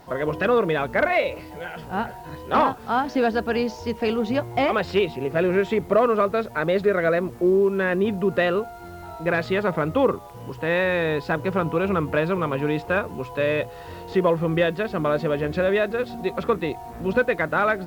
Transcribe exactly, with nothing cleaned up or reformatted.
Perquè vostè no dormirà al carrer. Ah, no. Ah, ah, si vas de París, si et fa il·lusió, eh? Home, sí, si li fa il·lusió, sí, però nosaltres, a més, li regalem una nit d'hotel gràcies a Frantur. Vostè sap que Frantur és una empresa, una majorista. Vostè, si vol fer un viatge, se'n va a la seva agència de viatges. Diu, escolti, vostè té catàlegs